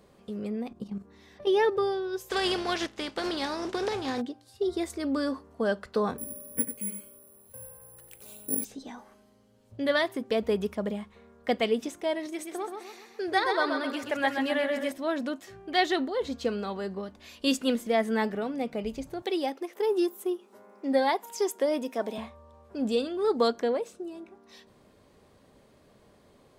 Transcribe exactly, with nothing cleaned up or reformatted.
Именно им. Я бы свои, может, и поменяла бы на наггетс, если бы кое-кто не съел. двадцать пятое декабря. Католическое Рождество? Да, во многих странах мира Рождество ждут даже больше, чем Новый год. И с ним связано огромное количество приятных традиций. двадцать шестое декабря. День глубокого снега.